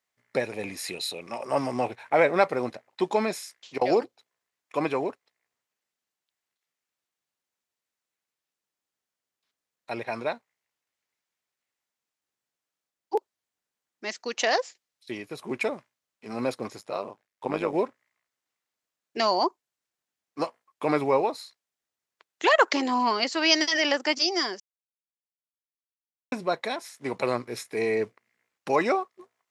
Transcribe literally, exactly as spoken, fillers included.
Superdelicioso. No, no, no, no. A ver, una pregunta, ¿tú comes Yo yogurt? ¿Comes yogurt? ¿Alejandra? ¿Me escuchas? Sí, te escucho, y no me has contestado, ¿comes yogur? No. No, ¿comes huevos? Claro que no, eso viene de las gallinas. ¿Tienes vacas? Digo, perdón, este, ¿pollo?